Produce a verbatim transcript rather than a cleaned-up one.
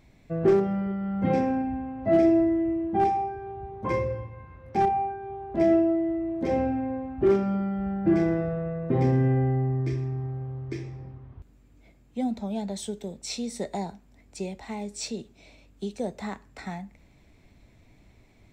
用同样的速度七十二节拍器，一个踏弹